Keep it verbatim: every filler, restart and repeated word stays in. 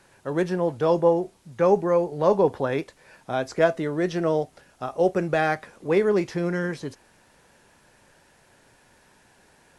original Dobro, Dobro logo plate. Uh, it's got the original uh, open back Waverly tuners. It's